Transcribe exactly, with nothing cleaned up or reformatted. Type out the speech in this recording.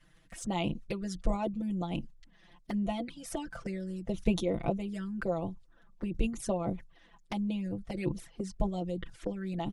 Next night it was broad moonlight, and then he saw clearly the figure of a young girl, weeping sore, and knew that it was his beloved Florina.